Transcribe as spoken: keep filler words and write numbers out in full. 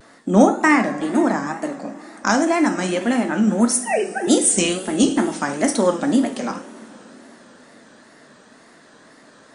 Note pad அப்படின்னு ஒரு app இருக்கும். அதில் நம்ம எவ்வளோ வேணாலும் நோட்ஸ் பண்ணி சேவ் பண்ணி நம்ம ஃபைலை ஸ்டோர் பண்ணி வைக்கலாம்.